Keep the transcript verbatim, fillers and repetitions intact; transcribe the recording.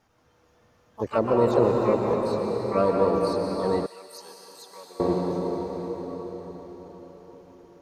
The combination of carpets, violins, and a